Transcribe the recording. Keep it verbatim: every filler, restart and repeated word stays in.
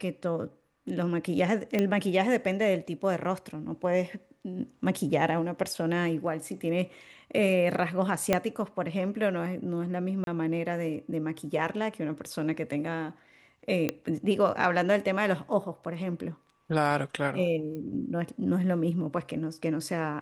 que to- los maquillajes, el maquillaje depende del tipo de rostro. No puedes mm, maquillar a una persona igual si tiene eh, rasgos asiáticos, por ejemplo, no es, no es la misma manera de, de maquillarla que una persona que tenga, eh, digo, hablando del tema de los ojos, por ejemplo. Claro, claro. Eh, no es, no es lo mismo, pues que no, que no sea